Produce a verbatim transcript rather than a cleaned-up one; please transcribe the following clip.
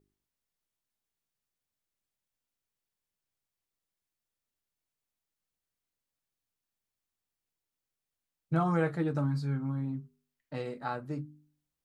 No, mira que yo también soy muy eh, adicto